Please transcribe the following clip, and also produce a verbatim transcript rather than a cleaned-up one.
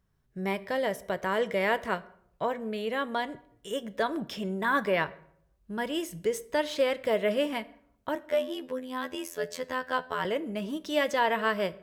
मैं कल अस्पताल गया था और मेरा मन एकदम घिन्ना गया। मरीज बिस्तर शेयर कर रहे हैं और कहीं बुनियादी स्वच्छता का पालन नहीं किया जा रहा है।